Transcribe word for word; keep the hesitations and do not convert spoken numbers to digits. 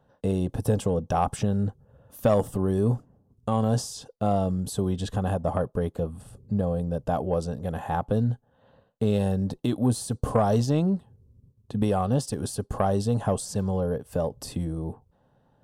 a potential adoption fell through on us. Um, so we just kind of had the heartbreak of knowing that that wasn't going to happen. And it was surprising, to be honest, it was surprising how similar it felt to